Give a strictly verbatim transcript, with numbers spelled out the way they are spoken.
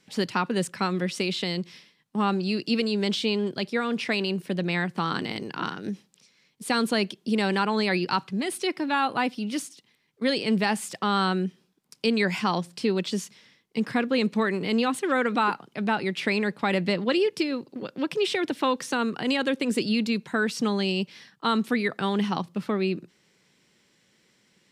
to the top of this conversation, um, you even you mentioned like your own training for the marathon, and um, it sounds like, you know, not only are you optimistic about life, you just really invest um, in your health too, which is incredibly important. And you also wrote about about your trainer quite a bit. What do you do? What, what can you share with the folks? Um, any other things that you do personally um, for your own health before we?